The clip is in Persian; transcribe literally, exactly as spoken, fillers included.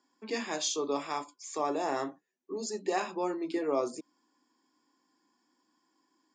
که هشتاد و هفت ساله‌ام روزی ده بار میگه راضی